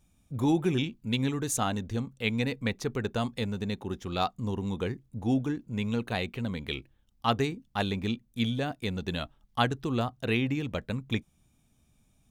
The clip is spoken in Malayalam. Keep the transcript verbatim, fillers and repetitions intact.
ഗൂഗിളിൽ നിങ്ങളുടെ സാന്നിധ്യം എങ്ങനെ മെച്ചപ്പെടുത്താം എന്നതിനെക്കുറിച്ചുള്ള നുറുങ്ങുകൾ ഗൂഗിൾ നിങ്ങൾക്ക് അയയ്ക്കണമെങ്കിൽ, അതെ അല്ലെങ്കിൽ ഇല്ല എന്നതിന് അടുത്തുള്ള റേഡിയൽ ബട്ടൺ ക്ലിക്ക് ചെയ്യുക.